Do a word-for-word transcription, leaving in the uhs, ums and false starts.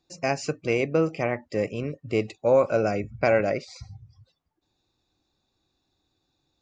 as a playable character in Dead or Alive: Paradise.